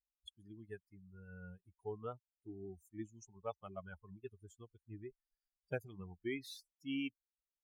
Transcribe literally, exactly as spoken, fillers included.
ας πεις λίγο για την uh, εικόνα του Fleetwood στο πρωτάθλημα, αλλά με αφορμή και το χθεσινό παιχνίδι, θα ήθελα να μου πεις τι